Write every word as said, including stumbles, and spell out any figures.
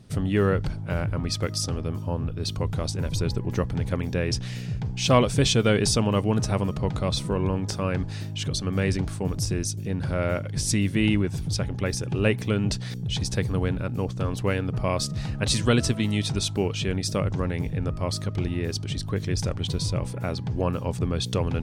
from Europe, uh, and we spoke to some of them on this podcast in episodes that will drop in the coming days. Charlotte Fisher, though, is someone I've wanted to have on the podcast for a long time. She's got some amazing performances in her C V, with second place at Lakeland. She's taken the win at North Downs Way in the past, and she's relatively new to the sport. She only started running in the past couple of years, but she's quickly established herself as one of the most dominant